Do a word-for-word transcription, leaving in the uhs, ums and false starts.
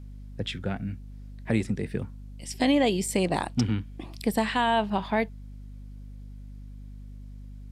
that you've gotten, how do you think they feel? It's funny that you say that, because mm-hmm. I have a hard